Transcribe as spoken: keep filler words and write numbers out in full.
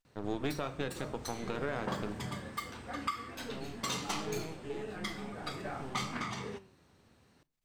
वो भी काफ़ी अच्छा परफॉर्म कर रहे हैं आजकल।